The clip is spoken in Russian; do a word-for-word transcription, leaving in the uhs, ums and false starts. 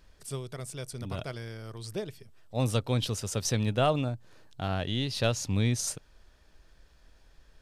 целую трансляцию на да. портале Русдельфи. Он закончился совсем недавно, а, и сейчас мы с